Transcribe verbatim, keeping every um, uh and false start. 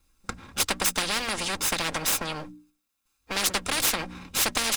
что постоянно вьются рядом с ним. Между прочим, считаю,